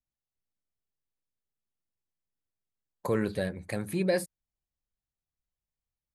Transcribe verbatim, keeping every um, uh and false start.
كله تمام. كان في بس